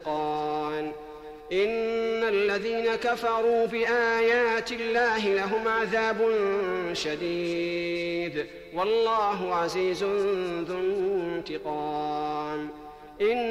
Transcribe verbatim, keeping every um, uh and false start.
إن الذين كفروا بآيات الله لهم عذاب شديد والله عزيز ذو انتقام.